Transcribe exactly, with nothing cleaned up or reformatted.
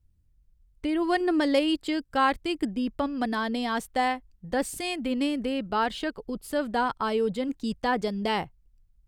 तिरुवन्नमलई च कार्तिक दीपम मनाने आस्तै दस्सें दिनें दे बार्शक उत्सव दा अयोजन कीता जंदा ऐ।